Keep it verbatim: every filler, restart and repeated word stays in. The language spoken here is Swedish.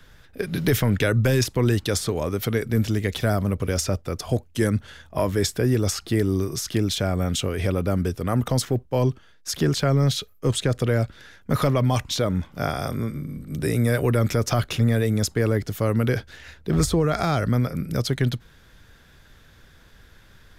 Det, det funkar. Baseball lika så, för det, det är inte lika krävande på det sättet. Hockeyn, ja visst, jag gillar skill, skill challenge och hela den biten. Amerikansk fotboll, skill challenge, uppskattar det. Men själva matchen, eh, det är inga ordentliga tacklingar, ingen spelar riktigt för. Men det, det är väl så det är, men jag tycker inte